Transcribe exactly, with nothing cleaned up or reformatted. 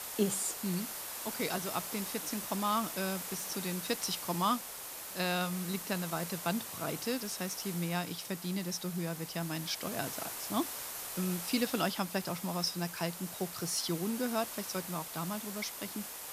ist. Mhm. Okay, also ab den vierzehn, äh, bis zu den vierzig, ähm, liegt da eine weite Bandbreite. Das heißt, je mehr ich verdiene, desto höher wird ja mein Steuersatz. Ne? Ähm, viele von euch haben vielleicht auch schon mal was von der kalten Progression gehört. Vielleicht sollten wir auch da mal drüber sprechen.